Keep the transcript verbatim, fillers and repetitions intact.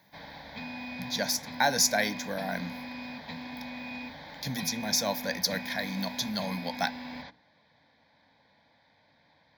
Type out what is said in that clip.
just at a stage where I'm convincing myself that it's okay not to know what that